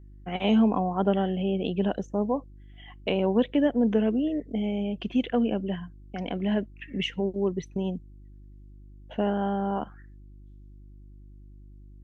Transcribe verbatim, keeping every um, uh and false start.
معاهم، او عضلة اللي هي يجي لها اصابة. آه، وغير كده متدربين آه، كتير قوي قبلها، يعني قبلها بشهور بسنين. ف